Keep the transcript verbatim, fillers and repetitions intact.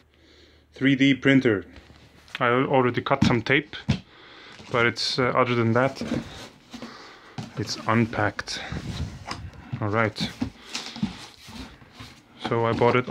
three D printer. I already cut some tape, but it's uh, other than that, it's unpacked. All right. So I bought it